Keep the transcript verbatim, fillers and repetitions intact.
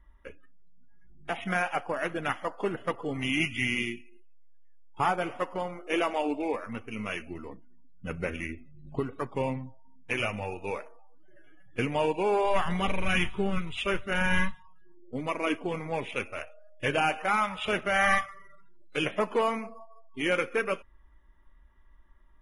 احنا اكو عندنا كل حكم يجي هذا الحكم الى موضوع مثل ما يقولون، نبه لي، كل حكم الى موضوع. الموضوع مرة يكون صفة ومرة يكون مو صفة. اذا كان صفة الحكم يرتبط